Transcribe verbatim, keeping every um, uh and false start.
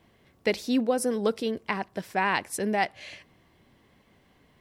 that he wasn't looking at the facts, and that